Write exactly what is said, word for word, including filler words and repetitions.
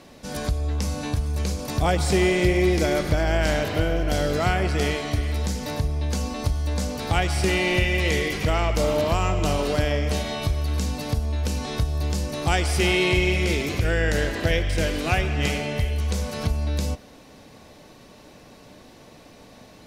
I see the bad moon arising. I see trouble on the way. I see earthquakes and lightning.